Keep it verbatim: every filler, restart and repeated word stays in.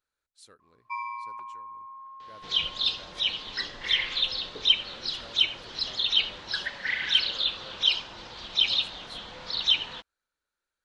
Certainly, said the German, gathering up his basket.